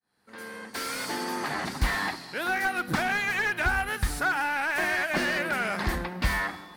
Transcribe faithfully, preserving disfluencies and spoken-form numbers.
I got the pain down inside.